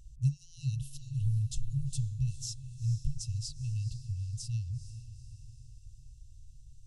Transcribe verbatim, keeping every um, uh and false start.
The Iliad flew her torn to bits, and the princess remained quiet too.